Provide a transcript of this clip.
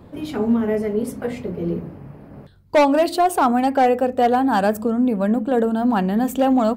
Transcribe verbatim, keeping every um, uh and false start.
ती शाहू महाराजांनी स्पष्ट केली। काँग्रेसच्या सामान्य कार्यकर्त्याला नाराज करून निवडणूक लढवणं मान्य नसल्यामुळे